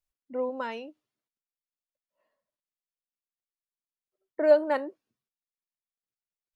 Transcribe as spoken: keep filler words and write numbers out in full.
รู้ไหม? เรื่องนั้น